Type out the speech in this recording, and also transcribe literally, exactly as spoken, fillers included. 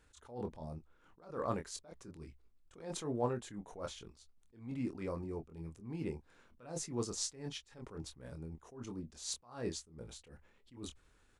is called upon, rather unexpectedly, to answer one or two questions immediately on the opening of the meeting, but as he was a stanch temperance man and cordially despised the minister, he was